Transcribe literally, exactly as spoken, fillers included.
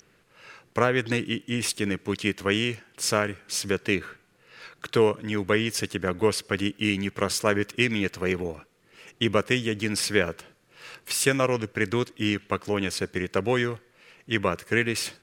Праведны и истинны пути Твои, Царь святых. Кто не убоится Тебя, Господи, и не прославит имени Твоего, ибо Ты един свят. Все народы придут и поклонятся перед Тобою, ибо открылись